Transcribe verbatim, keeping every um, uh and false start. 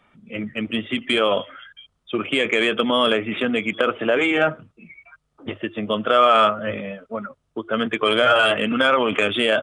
en, en principio surgía que había tomado la decisión de quitarse la vida, y este se encontraba, eh, bueno, justamente colgada en un árbol que había,